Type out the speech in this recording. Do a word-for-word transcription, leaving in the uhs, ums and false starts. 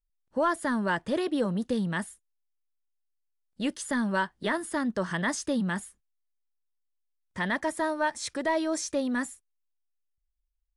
ホアさんはテレビを見ています。ユキさんはヤンさんと話しています。田中さんは宿題をしています。